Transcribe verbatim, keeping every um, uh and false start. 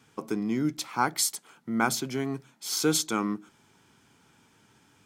the new text messaging system